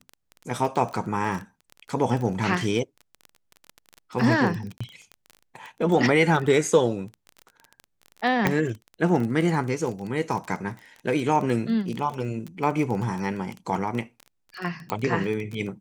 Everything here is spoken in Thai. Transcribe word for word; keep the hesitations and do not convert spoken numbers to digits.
แล้วเขาตอบกลับมาเขาบอกให้ผมทำค่ะเทสเขาบออ่ากให้ผมทำเทสแล้วผมไม่ได้ทำเทสส่งอ่าเออแล้วผมไม่ได้ทำเทสส่งผมไม่ได้ตอบกลับนะแล้วอีกรอบหนึ่งอืมอีกรอบหนึ่งรอบที่ผมหางานใหม่ก่อนรอบเนี้ยค่ะก่อนที่ผค่ะมจะไปพิมพ์